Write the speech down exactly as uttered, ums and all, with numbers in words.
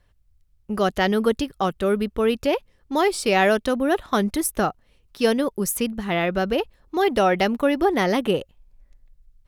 গতানুগতিক অ'টোৰ বিপৰীতে মই শ্বেয়াৰ অ'টোবোৰত সন্তুষ্ট কিয়নো উচিত ভাড়াৰ বাবে মই দৰ দাম কৰিব নালাগে।